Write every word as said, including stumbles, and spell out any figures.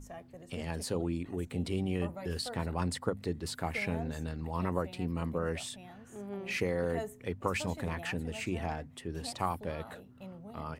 And so we, we continued this kind of unscripted discussion, and then one of our team members mm-hmm. shared a personal connection that she had to this topic uh,